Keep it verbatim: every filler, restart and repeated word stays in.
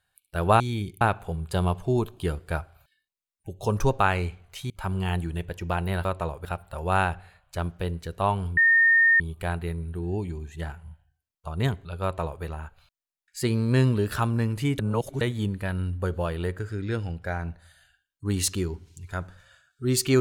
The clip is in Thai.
แต่ว่าที่ผมจะมาพูดเกี่ยวกับบุคคลทั่วไปที่ทำงานอยู่ในปัจจุบันนี่แหละก็ตลอดไปครับแต่ว่าจำเป็นจะต้องมีการเรียนรู้อยู่อย่างต่อเนื่องแล้วก็ตลอดเวลาสิ่งหนึ่งหรือคำหนึ่งที่นกได้ยินกันบ่อยๆเลยก็คือเรื่องของการ reskill นะครับ reskill